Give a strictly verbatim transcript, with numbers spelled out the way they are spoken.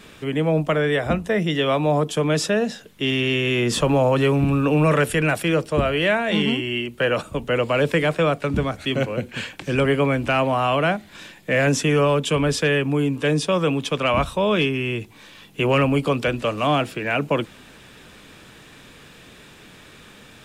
Vinimos un par de días antes y llevamos ocho meses y somos, oye, un, unos recién nacidos todavía, y uh-huh. pero, pero parece que hace bastante más tiempo, ¿eh? Es lo que comentábamos ahora. Eh, han sido ocho meses muy intensos, de mucho trabajo y, y bueno, muy contentos, ¿no? Al final, porque